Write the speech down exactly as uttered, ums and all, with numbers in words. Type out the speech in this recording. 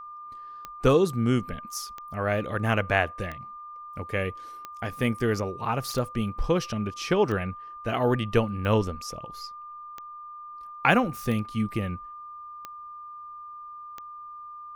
Those movements, all right, are not a bad thing, okay? I think there's a lot of stuff being pushed onto children that already don't know themselves. I don't think you can